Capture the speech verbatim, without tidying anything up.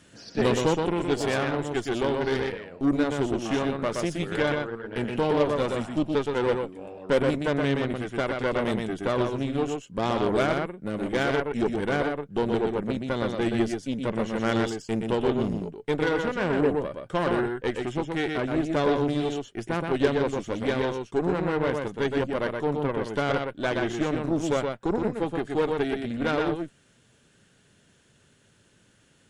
Nosotros deseamos que se logre una solución pacífica en todas las disputas, pero permítanme manifestar claramente, Estados Unidos va a volar, navegar y operar donde lo permitan las leyes internacionales en todo el mundo. En relación a Europa, Carter expresó que allí Estados Unidos está apoyando a sus aliados con una nueva estrategia para contrarrestar la agresión rusa con un enfoque fuerte y equilibrado